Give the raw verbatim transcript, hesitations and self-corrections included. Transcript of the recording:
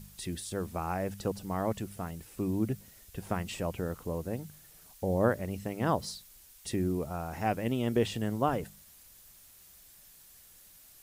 to survive till tomorrow, to find food, to find shelter or clothing, or anything else, to uh, have any ambition in life.